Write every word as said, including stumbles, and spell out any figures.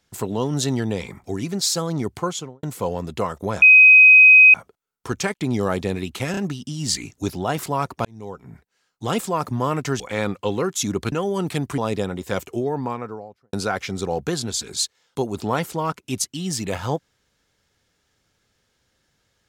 for loans in your name or even selling your personal info on the dark web. Protecting your identity can be easy with LifeLock by Norton. LifeLock monitors and alerts you to no one can pre identity theft or monitor all transactions at all businesses. But with LifeLock, it's easy to help.